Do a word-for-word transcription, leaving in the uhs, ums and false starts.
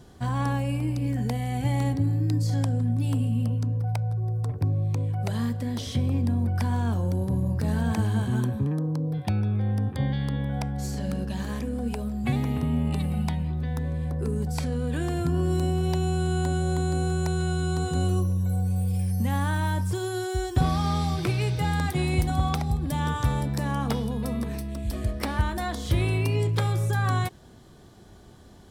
愛レンズに私の顔がすがるように映る